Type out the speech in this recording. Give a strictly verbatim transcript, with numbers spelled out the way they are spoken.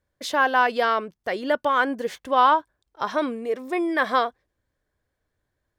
शालायां तैलपान् दृष्ट्वा अहं निर्विण्णः।